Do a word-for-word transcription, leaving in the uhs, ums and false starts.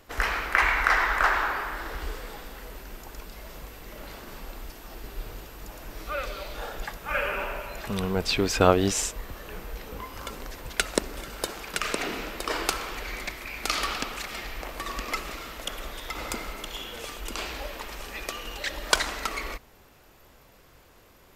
Mathieu au service.